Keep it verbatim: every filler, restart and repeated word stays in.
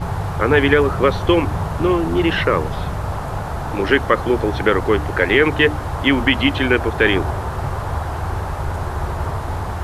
Она виляла хвостом, но не решалась. Мужик похлопал себя рукой по коленке и убедительно повторил: